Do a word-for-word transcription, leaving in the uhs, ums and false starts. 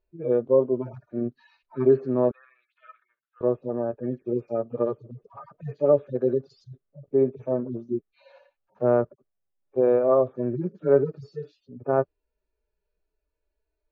آه، برضه الواحد حريص إن هو دراسة ما يعتمدش بس على الدراسة، يشتغل في إعدادات الصيف. أكيد أنت فاهم قصدي. فكنت اه في نزلت في إعدادات الصيف بتاعت